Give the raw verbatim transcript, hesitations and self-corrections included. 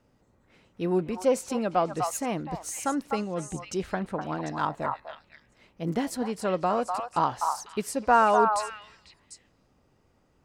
It would be tasting about the same, but something would be different from one another. And that's what it's all about, us. It's about